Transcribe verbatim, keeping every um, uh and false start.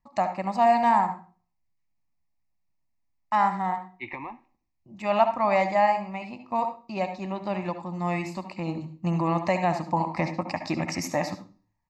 puta, que no sabe nada. Ajá. ¿Jícama? Yo la probé allá en México y aquí los dorilocos no he visto que ninguno tenga. Supongo que es porque aquí no existe eso.